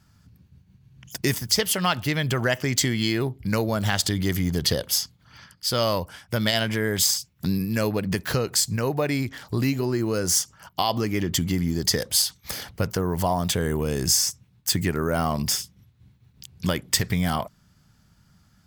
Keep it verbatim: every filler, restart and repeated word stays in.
if the tips are not given directly to you, no one has to give you the tips. So the managers, nobody, the cooks, nobody legally was obligated to give you the tips, but there were voluntary ways to get around like tipping out.